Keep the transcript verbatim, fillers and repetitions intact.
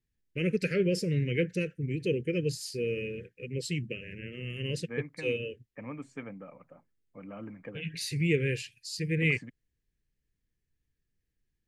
فانا كنت حابب اصلا المجال بتاع الكمبيوتر وكده، بس آه، النصيب بقى يعني. انا انا اصلا ده كنت يمكن كان ويندوز سبعة بقى وقتها، ولا اقل من كده؟ اكس بي يا باشا، سبعة ايه. اكس بي.